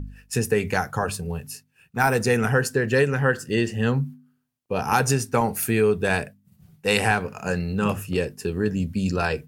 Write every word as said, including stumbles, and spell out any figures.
since they got Carson Wentz. Now that Jalen Hurts there, Jalen Hurts is him, but I just don't feel that they have enough yet to really be like